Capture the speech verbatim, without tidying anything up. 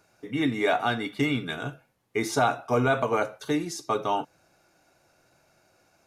Emilia Annichina est sa collaboratrice pendant